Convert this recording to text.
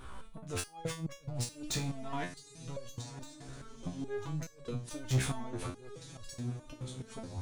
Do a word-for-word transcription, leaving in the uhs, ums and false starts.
Of the five hundred thirteen nights, the British had only one hundred thirty-five that started in two thousand four.